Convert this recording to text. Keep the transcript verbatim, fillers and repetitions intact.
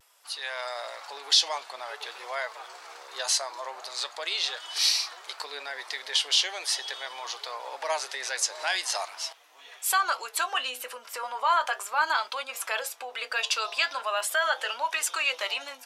Коли вишиванку навіть одягаємо, я сам роблю в Запоріжжі, і коли навіть ти йдеш в вишиванці, тебе можуть образити і зайця, навіть зараз. Саме у цьому лісі функціонувала так звана Антонівська республіка, що об'єднувала села Тернопільської та Рівненської